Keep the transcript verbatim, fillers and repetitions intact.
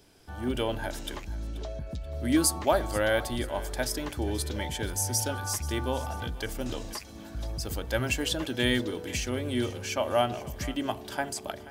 You don't have to. We use a wide variety of testing tools to make sure the system is stable under different loads. So for demonstration today, we'll be showing you a short run of three D Mark TimeSpy.